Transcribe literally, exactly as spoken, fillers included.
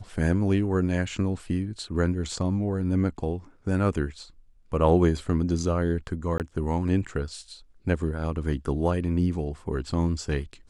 family or national feuds render some more inimical than others, but always from a desire to guard their own interests, never out of a delight in evil for its own sake.